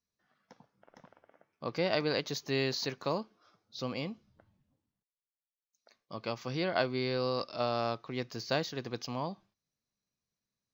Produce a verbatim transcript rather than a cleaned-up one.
Okay, I will adjust the circle, zoom in. Okay, over here I will uh, create the size a little bit small.